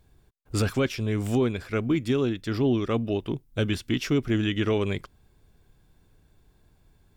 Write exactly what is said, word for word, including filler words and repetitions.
Захваченные в войнах рабы делали тяжелую работу, обеспечивая привилегированные классы.